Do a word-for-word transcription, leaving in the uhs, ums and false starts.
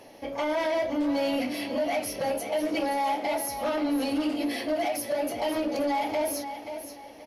Me, never expect anything less from me. Never expect anything less.